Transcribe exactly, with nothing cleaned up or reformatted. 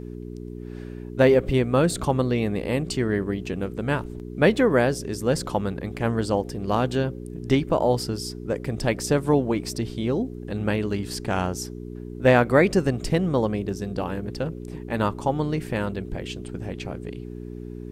They appear most commonly in the anterior region of the mouth. Major R A S is less common and can result in larger, deeper ulcers that can take several weeks to heal and may leave scars. They are greater than ten millimeters in diameter and are commonly found in patients with H I V.